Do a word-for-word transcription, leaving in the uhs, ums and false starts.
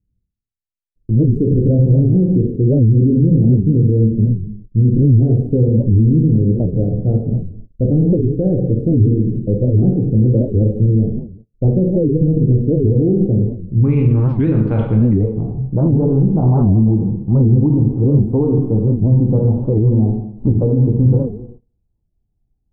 Вы все прекрасно знаете, что я не люблю на мужчин и женщин, не принимаю сторону феминизма или патриархата, потому что считаю, что всем люди, это значит, что мы большая семья. Пока человек смотрит на человека волком, мы не наследуем Царство Небесное. Да, мы даже жить нормально не будем. Мы не будем все время ссориться, выяснять какие-то отношения, приходить к каким-то